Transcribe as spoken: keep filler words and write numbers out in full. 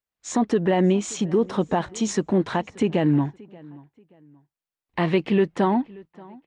sans te blâmer si d'autres parties se contractent également. Avec le temps,